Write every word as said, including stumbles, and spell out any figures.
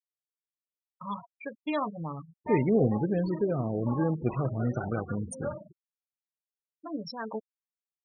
啊，是这样的吗？对，因为我们这边是这样，我们这边不跳槽你涨不了工资。那你现在公